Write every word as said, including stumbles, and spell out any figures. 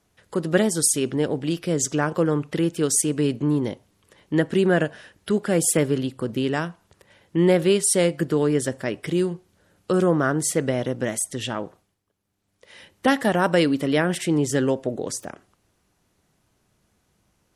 kot brezosebne oblike z glagolom tretje osebe ednine. Naprimer, tukaj se veliko dela, ne ve se, kdo je zakaj kriv, roman se bere brez težav. Taka raba je v italijanščini zelo pogosta.